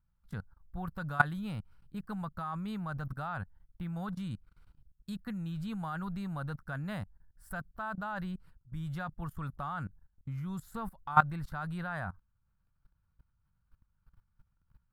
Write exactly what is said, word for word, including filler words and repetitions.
च पुर्तगालियें इक मकामी मददगार, टिमोजी, इक निजी माह्‌नू दी मदद कन्नै सत्ताधारी बीजापुर सुल्तान यूसुफ आदिल शाह गी हराया।